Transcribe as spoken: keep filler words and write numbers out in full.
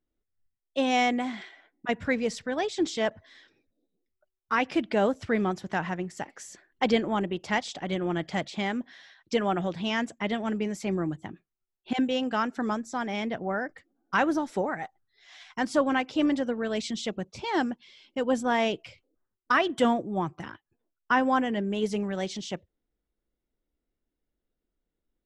in my previous relationship, I could go three months without having sex. I didn't want to be touched. I didn't want to touch him. I didn't want to hold hands. I didn't want to be in the same room with him. Him being gone for months on end at work, I was all for it. And so when I came into the relationship with Tim, it was like, I don't want that. I want an amazing relationship.